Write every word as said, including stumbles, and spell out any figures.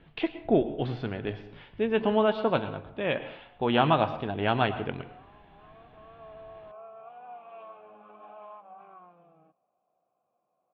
結構おすすめです。全然友達とかじゃなくて、こう山が好きなら山行くでもいい。